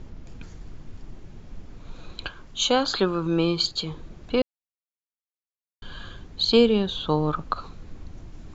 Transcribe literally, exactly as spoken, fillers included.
счастливы вместе первый сезон серия сорок